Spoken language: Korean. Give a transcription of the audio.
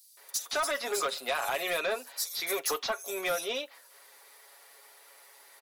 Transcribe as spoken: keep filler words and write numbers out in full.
복잡해지는 것이냐, 아니면은 지금 교착 국면이